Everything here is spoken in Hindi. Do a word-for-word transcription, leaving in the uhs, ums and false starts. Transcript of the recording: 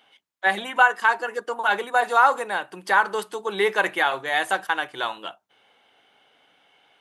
पहली बार खा करके तुम अगली बार जो आओगे ना, तुम चार दोस्तों को ले करके आओगे, ऐसा खाना खिलाऊंगा।